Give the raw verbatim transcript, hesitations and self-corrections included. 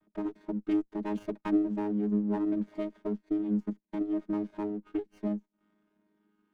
Don't forbid that I should undervalue the warm and faithful feelings of any of my fellow creatures.